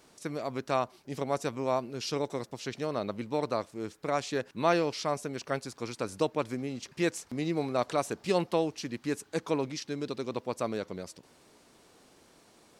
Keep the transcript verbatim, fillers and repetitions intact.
Chcemy, aby ta informacja była szeroko rozpowszechniona na billboardach, w prasie. Mają szansę mieszkańcy skorzystać z dopłat, wymienić piec minimum na klasę piątą, czyli piec ekologiczny. My do tego dopłacamy jako miasto.